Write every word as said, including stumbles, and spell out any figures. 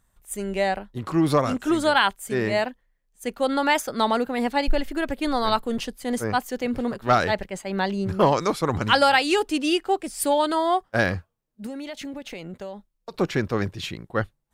Ratzinger. Incluso Ratzinger. Incluso Ratzinger. Sì. Secondo me, so- no, ma Luca mi fai di quelle figure perché io non ho la concezione sì. spazio-tempo numerico. Sai perché sei maligno. No, non sono maligno. Allora io ti dico che sono eh. duemilacinquecento. ottocentoventicinque.